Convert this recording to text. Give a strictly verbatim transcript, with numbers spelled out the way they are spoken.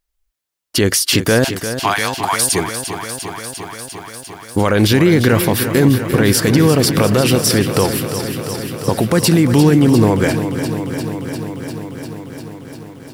Текст читает Павел Костин. В оранжерее графов Н происходила распродажа цветов. Покупателей было немного.